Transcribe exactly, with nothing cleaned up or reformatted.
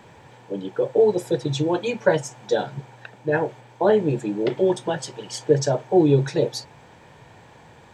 When you've got all the footage you want, you press Done. Now, iMovie will automatically split up all your clips.